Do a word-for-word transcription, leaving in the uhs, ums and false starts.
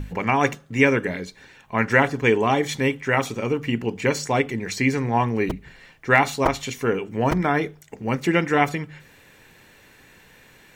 but not like the other guys. On Draft, you play live snake drafts with other people just like in your season-long league. Drafts last just for one night. Once you're done drafting,